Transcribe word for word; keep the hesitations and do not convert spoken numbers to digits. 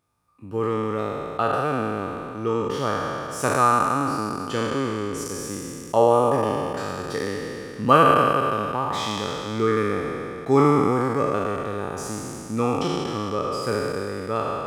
ꯕꯣꯔꯣꯔꯥ, ꯑꯊꯔꯝ, ꯂꯣꯡꯊ꯭ꯔꯥꯏ, ꯁꯀꯥꯝ ꯑꯃꯁꯨꯡ ꯖꯝꯕꯨꯏ ꯍꯤꯜꯁ ꯑꯁꯤ ꯑꯋꯥꯡꯕꯒꯤ ꯃꯈꯥꯗ ꯆꯠꯂꯤ꯫ ꯃꯔꯝ ꯇꯝꯄꯥꯛꯁꯤꯡꯒ ꯂꯣꯏꯅꯅ ꯀꯣꯅꯨꯡ ꯑꯣꯏꯔꯤꯕ ꯑꯒꯔꯇꯂꯥ ꯑꯁꯤ ꯅꯣꯡꯆꯨꯞ ꯊꯪꯕ ꯁꯔꯨꯛꯇ ꯂꯩꯕ